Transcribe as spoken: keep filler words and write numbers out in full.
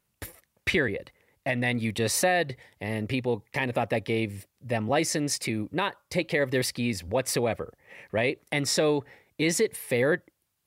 period. And then you just said, and people kind of thought that gave them license to not take care of their skis whatsoever, right? And so is it fair